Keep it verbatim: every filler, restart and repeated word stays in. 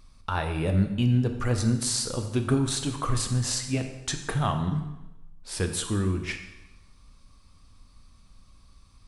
I am in the presence of the ghost of Christmas yet to come, said Scrooge.